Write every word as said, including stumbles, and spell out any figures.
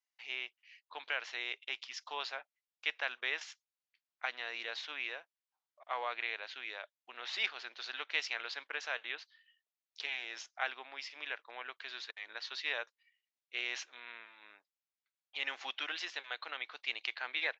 eh, comprarse X cosa que tal vez añadir a su vida o agregar a su vida unos hijos. Entonces lo que decían los empresarios, que es algo muy similar como lo que sucede en la sociedad, es mmm, en un futuro el sistema económico tiene que cambiar.